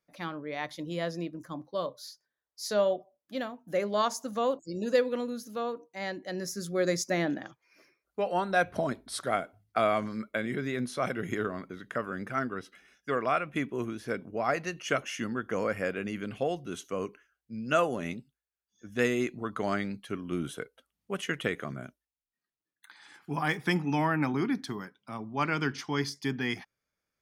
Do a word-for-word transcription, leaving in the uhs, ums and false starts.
counter reaction. He hasn't even come close. So, you know, they lost the vote. They knew they were going to lose the vote. And, and this is where they stand now. Well, on that point, Scott, um, and you're the insider here on covering Congress, there are a lot of people who said, why did Chuck Schumer go ahead and even hold this vote knowing they were going to lose it? What's your take on that? Well, I think Lauren alluded to it. Uh, what other choice did they